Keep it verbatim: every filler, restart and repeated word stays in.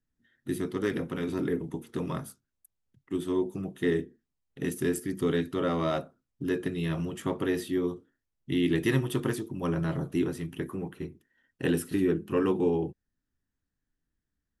Ese autor debería ponerlos a leer un poquito más. Incluso como que este escritor Héctor Abad le tenía mucho aprecio y le tiene mucho aprecio como a la narrativa, siempre como que él escribió el prólogo